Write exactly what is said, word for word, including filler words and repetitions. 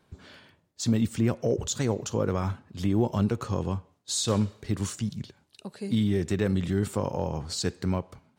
simpelthen i flere år, tre år tror jeg det var, lever undercover som pædofil okay. i det der miljø for at sætte dem op.